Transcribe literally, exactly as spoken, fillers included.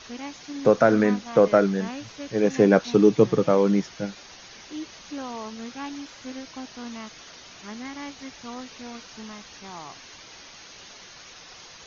Totalmente, totalmente. Eres el absoluto protagonista.